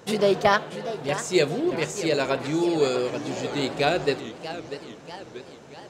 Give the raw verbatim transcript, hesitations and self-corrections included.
Judaïka. Merci à vous, merci à la radio, euh, Radio Judaïka d'être